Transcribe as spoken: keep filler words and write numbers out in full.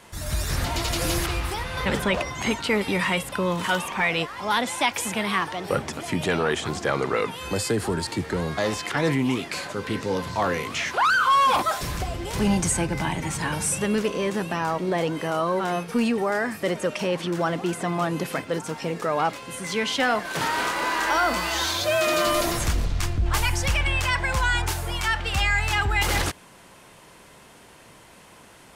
It's like, picture your high school house party. A lot of sex is gonna happen. But a few generations down the road. My safe word is keep going. It's kind of unique for people of our age. We need to say goodbye to this house. The movie is about letting go of who you were, that it's okay if you want to be someone different, that it's okay to grow up. This is your show. Oh, shit! I'm actually gonna need everyone to clean up the area where there's...